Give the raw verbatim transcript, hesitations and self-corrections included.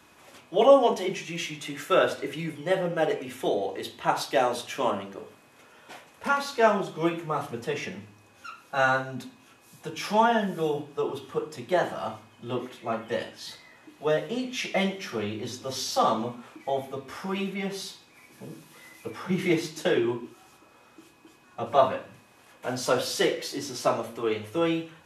What I want to introduce you to first, if you've never met it before, is Pascal's triangle. Pascal's a Greek mathematician, and the triangle that was put together looked like this, where each entry is the sum of the previous, the previous two above it. And so six is the sum of three and three,